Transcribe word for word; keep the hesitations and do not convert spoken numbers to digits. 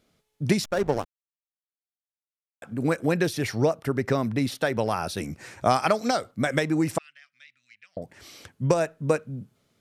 destabilized. When, when does this rupture become destabilizing? Uh, I don't know. Maybe we find out, maybe we don't. But, but